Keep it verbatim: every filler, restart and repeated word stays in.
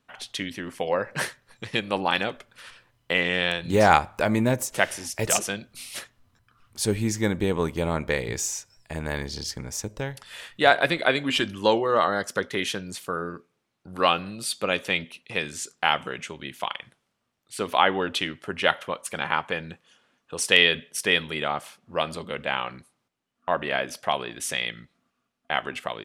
two through four in the lineup. And yeah, I mean, that's Texas doesn't. So he's going to be able to get on base, and then he's just going to sit there? Yeah, I think I think we should lower our expectations for runs, but I think his average will be fine. So if I were to project what's going to happen, he'll stay stay in leadoff, runs will go down, R B I is probably the same, average probably